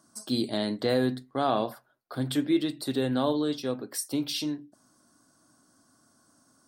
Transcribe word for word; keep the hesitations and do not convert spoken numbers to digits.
Minkowski and David Rauch contributed to the knowledge of extinction.